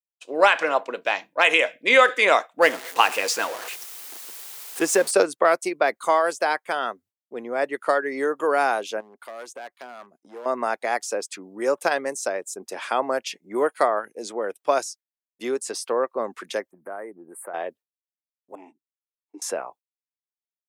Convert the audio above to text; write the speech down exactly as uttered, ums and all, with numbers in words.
So we're wrapping it up with a bang right here. New York, New York. Ringer Podcast Network. This episode is brought to you by Cars dot com. When you add your car to your garage on Cars dot com, you'll unlock access to real-time insights into how much your car is worth. Plus, view its historical and projected value to decide when to sell.